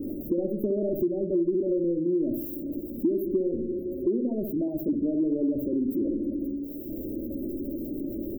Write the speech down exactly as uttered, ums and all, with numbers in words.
que va a suceder al final del libro de Nehemías, y es que una vez más el pueblo vuelve a ser infiel.